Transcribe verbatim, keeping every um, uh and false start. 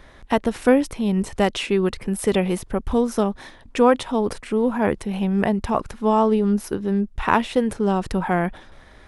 At the first hint that she would consider his proposal, George Holt drew her to him and talked volumes of impassioned love to her.